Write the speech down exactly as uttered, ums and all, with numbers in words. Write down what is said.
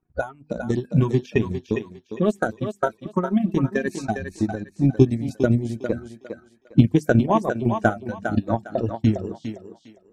del Novecento sono stati particolarmente interessanti dal punto di vista musicale. In questa nuova puntata di Local Heroes